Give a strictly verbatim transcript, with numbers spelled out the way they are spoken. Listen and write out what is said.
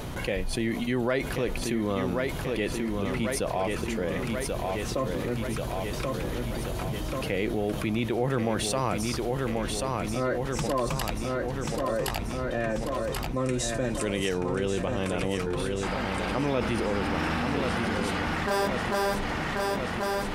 Okay, so you you right click okay, so to um right click get to um, pizza right, off get the tray. Pizza off the tray. Pizza off the tray. Okay, well we need to order more sauce. We need to order more sauce. We need to order more sauce. All right, order more sauce. All right, add. All right, money spent. We're gonna get really behind on orders. Really behind. I'm gonna let these orders run. I'm gonna let these orders run.